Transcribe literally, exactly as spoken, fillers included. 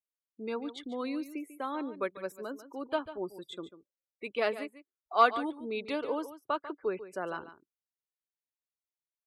مےٚ وُچھ مویوٗسی سان بٔٹوَس منٛز کوٗتاہ پونٛسہٕ چھُم تکیازِ آٹوہُک میٹر اوس پکھٕ پٲٹھۍ ژلان۔